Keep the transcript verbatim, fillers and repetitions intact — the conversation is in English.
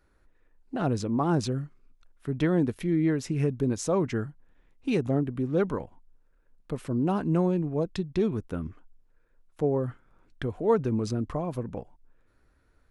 Not as a miser, for during the few years he had been a soldier, he had learned to be liberal, but from not knowing what to do with them, for to hoard them was unprofitable.